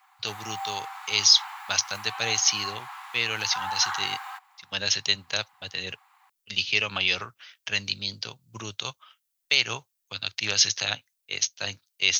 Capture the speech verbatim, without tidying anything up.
bruto es bastante parecido, pero la cincuenta setenta va a tener un ligero mayor rendimiento bruto, pero cuando activas esta, esta, esta